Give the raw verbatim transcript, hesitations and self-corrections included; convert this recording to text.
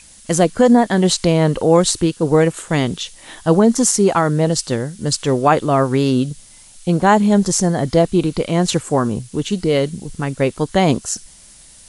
As I could not understand or speak a word of French, I went to see our minister, Mister Whitelaw Reid, and got him to send a deputy to answer for me, which he did with my grateful thanks.